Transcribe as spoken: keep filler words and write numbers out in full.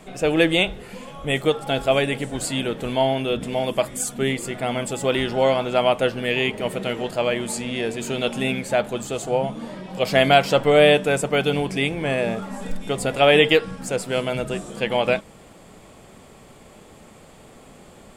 Ça voulait bien, mais écoute, c'est un travail d'équipe aussi. Là. Tout le monde, tout le monde a participé. C'est quand même, que ce soit les joueurs en désavantage numérique qui ont fait un gros travail aussi. C'est sûr, notre ligne, ça a produit ce soir. Prochain match, ça peut être, ça peut être une autre ligne, mais écoute, c'est un travail d'équipe. Ça a super bien noté. Très content.